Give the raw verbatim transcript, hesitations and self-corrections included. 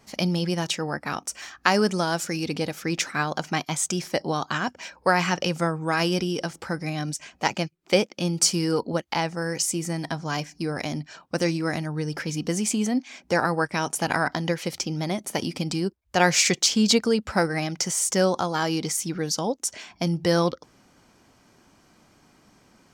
and maybe that's your workouts, I would love for you to get a free trial of my S D Fitwell app, where I have a variety of programs that can fit into whatever season of life you are in. Whether you are in a really crazy busy season, there are workouts that are under fifteen minutes that you can do that are strategically programmed to still allow you to see results and build